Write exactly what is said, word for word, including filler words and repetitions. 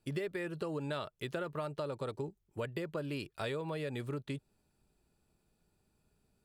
ఇదే పేరుతో ఉన్న ఇతర ప్రాంతాల కొరకు వడ్డేపల్లి అయోమయ నివృత్తి